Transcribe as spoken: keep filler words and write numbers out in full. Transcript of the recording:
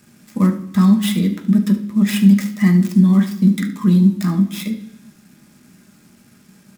for township, but the portion extends north into Green Township.